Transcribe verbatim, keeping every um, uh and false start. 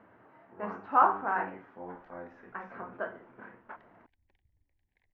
There's twelve, right? Four, five, six, I counted. Seven, eight, nine.